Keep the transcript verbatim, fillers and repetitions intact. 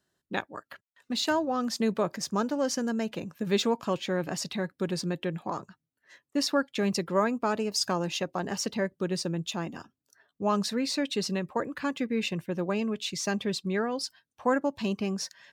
Network. Michelle Wang's new book is Mandalas in the Making, The Visual Culture of Esoteric Buddhism at Dunhuang. This work joins a growing body of scholarship on esoteric Buddhism in China. Wang's research is an important contribution for the way in which she centers murals, portable paintings,